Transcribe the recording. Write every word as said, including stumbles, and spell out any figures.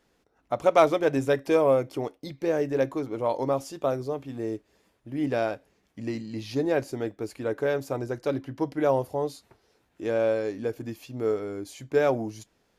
Après, par exemple, il y a des acteurs euh, qui ont hyper aidé la cause. Genre Omar Sy, par exemple, il est, lui, il a, il est, il est génial ce mec parce qu'il a quand même, c'est un des acteurs les plus populaires en France. Et euh, il a fait des films euh, super où juste